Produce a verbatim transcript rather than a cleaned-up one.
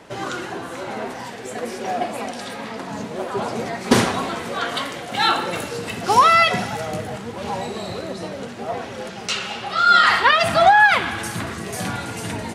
Go on! Nice, go on!